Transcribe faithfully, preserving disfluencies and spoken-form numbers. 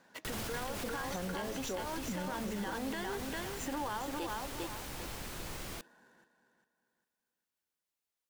to broadcast episodes from London throughout the